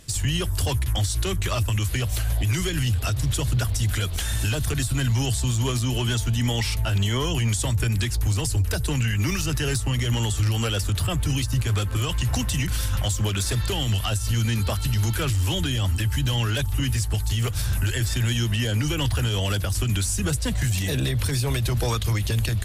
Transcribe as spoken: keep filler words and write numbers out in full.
Suir troque en stock afin d'offrir une nouvelle vie à toutes sortes d'articles. La traditionnelle bourse aux oiseaux revient ce dimanche à Niort. Une centaine d'exposants sont attendus. Nous nous intéressons également dans ce journal à ce train touristique à vapeur qui continue en ce mois de septembre à sillonner une partie du bocage vendéen. Et puis dans l'actualité sportive, le F C Neuilly a un nouvel entraîneur en la personne de Sébastien Cuvier. Les prévisions météo pour votre week-end.